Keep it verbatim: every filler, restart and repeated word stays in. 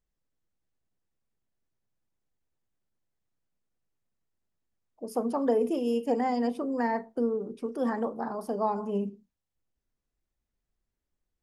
Cuộc sống trong đấy thì thế này, nói chung là từ chú từ Hà Nội vào Sài Gòn thì